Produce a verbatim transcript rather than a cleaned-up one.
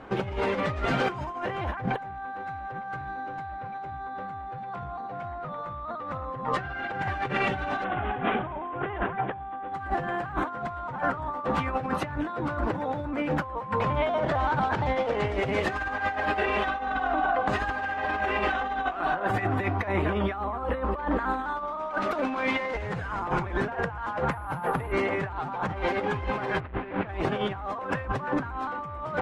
जन्मभूमि को घेरा है, जिद कहीं और बनाओ तुम, ये राम लला का डेरा है।